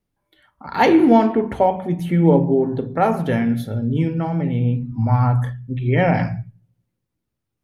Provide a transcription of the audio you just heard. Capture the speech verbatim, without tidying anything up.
I want to talk with you about the president's uh, new nominee, Mark Guerin.